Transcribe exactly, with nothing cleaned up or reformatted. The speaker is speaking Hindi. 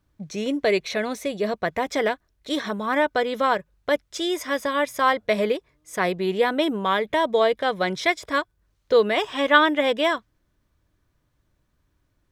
जीन परीक्षणों से यह पता चला कि हमारा परिवार पच्चीस हजार साल पहले साइबेरिया में माल्टा बॉय का वंशज था तो मैं हैरान रह गया।